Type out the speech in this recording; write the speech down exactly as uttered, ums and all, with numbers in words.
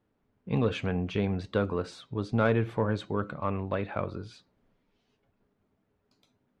Englishman James Douglas was knighted for his work on lighthouses.